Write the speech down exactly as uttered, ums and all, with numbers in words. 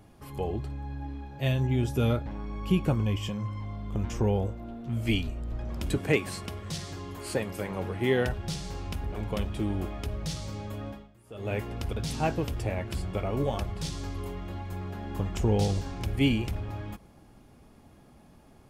fold and use the key combination Control V to paste. Same thing over here. I'm going to select the type of text that I want. Control V.